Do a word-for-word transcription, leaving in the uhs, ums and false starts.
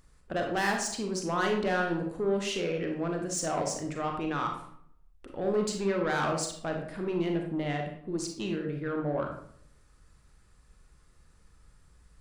But at last he was lying down in the cool shade in one of the cells and dropping off, but only to be aroused by the coming in of Ned, who was eager to hear more.